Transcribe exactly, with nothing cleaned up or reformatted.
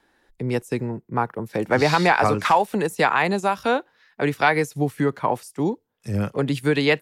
im jetzigen Marktumfeld? Weil wir haben ja, also kaufen ist ja eine Sache, aber die Frage ist, wofür kaufst du? Ja. Und ich würde jetzt